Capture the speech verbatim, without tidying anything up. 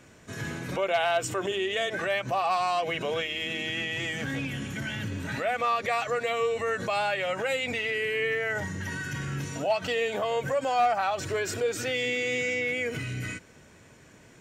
But as for me and Grandpa, we believe Grandma got run over by a reindeer walking home from our house Christmas Eve.